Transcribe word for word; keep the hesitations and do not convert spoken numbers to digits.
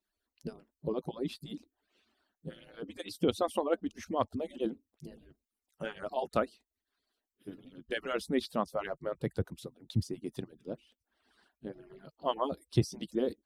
Doğru. O da kolay iş değil. Ee, bir de istiyorsan son olarak bir düşme hattına gelelim. Gelelim. Ee, Altay. Ee, devre arasında hiç transfer yapmayan tek takım sanırım. Kimseyi getirmediler. Ee, ama kesinlikle